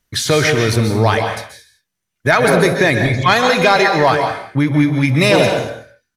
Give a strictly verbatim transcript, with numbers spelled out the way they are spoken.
socialism right. That was the big thing. We finally got it right. We, we, we nailed it.